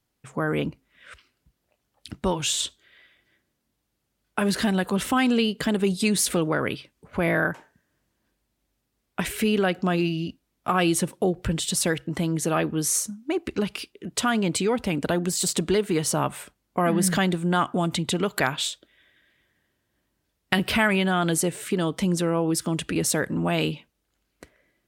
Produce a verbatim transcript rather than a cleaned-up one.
worrying. But I was kind of like, well, finally kind of a useful worry where I feel like my eyes have opened to certain things that I was maybe like tying into your thing that I was just oblivious of, or I was mm. kind of not wanting to look at, and carrying on as if, you know, things are always going to be a certain way.